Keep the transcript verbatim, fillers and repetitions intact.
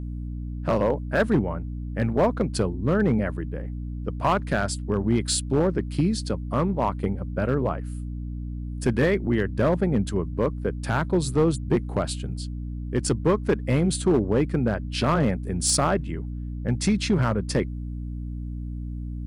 Hello, everyone, and welcome to Learning Every Day, the podcast where we explore the keys to unlocking a better life. Today, we are delving into a book that tackles those big questions. It's a book that aims to awaken that giant inside you and teach you how to take